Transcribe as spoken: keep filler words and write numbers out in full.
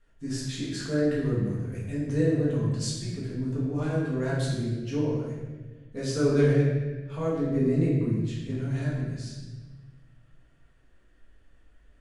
This she exclaimed to her mother, and then went on to speak of him with a wild rhapsody of joy, as though there had hardly been any breach in her happiness.